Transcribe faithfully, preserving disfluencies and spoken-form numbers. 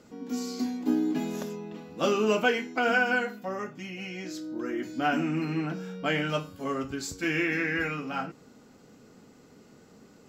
The love I bear for these brave men, my love for this dear land.